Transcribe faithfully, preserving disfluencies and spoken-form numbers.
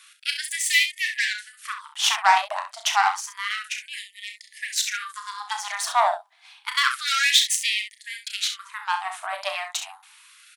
It was the same thing that Alvin Phillips should write back to Charleston that afternoon when Uncle Chris drove the little visitors home, and that Flora should stay at the plantation with her mother for a day or two.